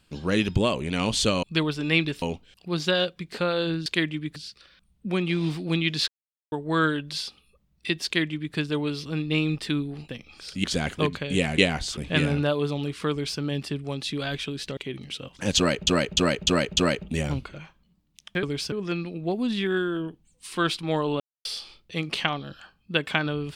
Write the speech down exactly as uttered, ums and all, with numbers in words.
ready to blow, you know? So there was a name to th- was that because it scared you because when you when you discover words, it scared you because there was a name to things. Exactly. Okay. Yeah. Yes. And yeah. then that was only further cemented once you actually start hating yourself. That's right. That's right. That's right. That's right. That's right. Yeah. Okay. So then, what was your first more or less encounter that kind of